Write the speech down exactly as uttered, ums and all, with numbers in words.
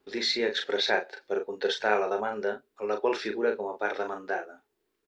Judici expressat per contestar a la demanda en la qual figura com a part demandada.